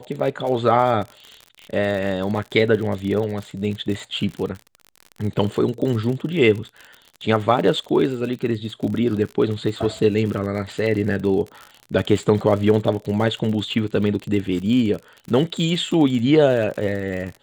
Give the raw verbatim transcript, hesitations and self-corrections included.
que vai causar é, uma queda de um avião, um acidente desse tipo, né? Então foi um conjunto de erros. Tinha várias coisas ali que eles descobriram depois, não sei se você lembra lá na série, né, do, da questão que o avião estava com mais combustível também do que deveria. Não que isso iria é,